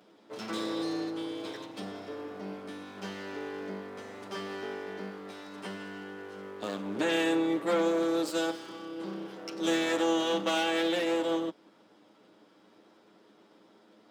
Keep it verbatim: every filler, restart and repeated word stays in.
A man grows up little by little.